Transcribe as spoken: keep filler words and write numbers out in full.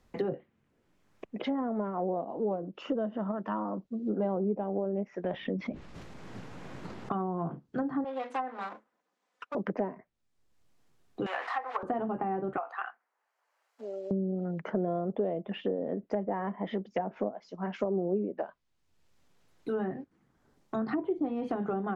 对。这样吗？我我去的时候倒没有遇到过类似的事情。哦，那他那天在吗？我不在。对，他如果在的话，大家都找他。嗯，可能对，就是在家还是比较说喜欢说母语的。对，嗯，他之前也想转码